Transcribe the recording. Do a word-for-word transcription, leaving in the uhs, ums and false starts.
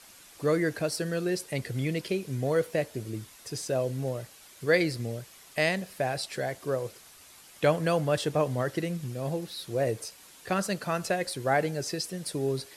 Grow your customer list and communicate more effectively to sell more, raise more, and fast-track growth. Don't know much about marketing? No sweat. Constant Contact's writing assistant tools